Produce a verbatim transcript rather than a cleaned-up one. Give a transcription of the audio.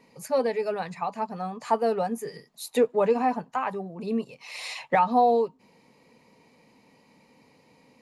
侧的这个卵巢，它可能它的卵子就我这个还很大，就五厘米，然后。